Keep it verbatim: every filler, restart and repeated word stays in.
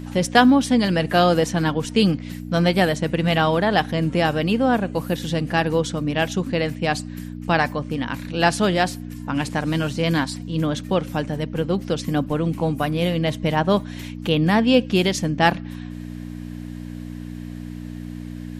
Estamos en el mercado de San Agustín, donde ya desde primera hora la gente ha venido a recoger sus encargos o mirar sugerencias para cocinar. Las ollas van a estar menos llenas y no es por falta de productos, sino por un compañero inesperado que nadie quiere sentar